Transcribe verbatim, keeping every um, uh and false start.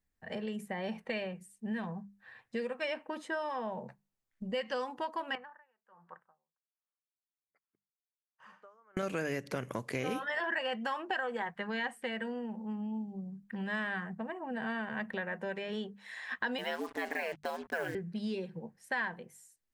Elisa, este es, no. Yo creo que yo escucho de todo un poco menos reggaetón, por favor. No reggaetón, ok. Todo menos reggaetón, pero ya te voy a hacer un, un- una, ¿cómo es? Una aclaratoria ahí. A mí me gusta el reggaetón, pero el viejo, ¿sabes?